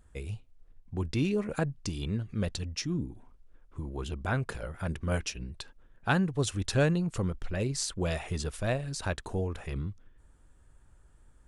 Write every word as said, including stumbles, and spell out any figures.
Buddir ad-Din met a Jew, who was a banker and merchant, and was returning from a place where his affairs had called him.